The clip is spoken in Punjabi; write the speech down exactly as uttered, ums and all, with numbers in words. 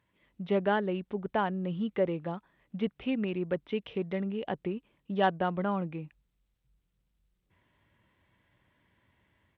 ਜਗ੍ਹਾ ਲਈ ਭੁਗਤਾਨ ਨਹੀਂ ਕਰੇਗਾ ਜਿੱਥੇ ਮੇਰੇ ਬੱਚੇ ਖੇਡਣਗੇ ਅਤੇ ਯਾਦਾਂ ਬਣਾਉਣਗੇ।